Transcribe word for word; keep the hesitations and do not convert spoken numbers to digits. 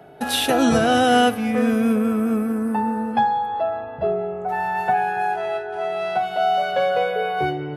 I love you.